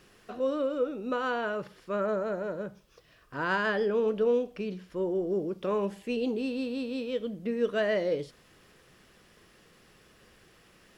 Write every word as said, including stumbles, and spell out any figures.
Ma faim, allons donc, il faut en finir du reste.